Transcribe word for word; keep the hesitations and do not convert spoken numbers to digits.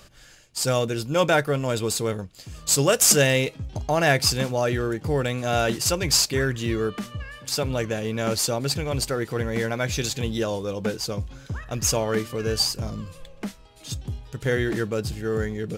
So there's no background noise whatsoever. So let's say, on accident, while you were recording, uh, something scared you or something like that, you know. So I'm just going to go and start recording right here, and I'm actually just going to yell a little bit. So I'm sorry for this. Um, just prepare your earbuds if you're wearing earbuds.